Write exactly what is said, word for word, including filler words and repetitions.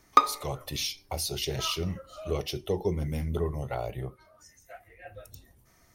Scottish Association lo accettò come membro onorario.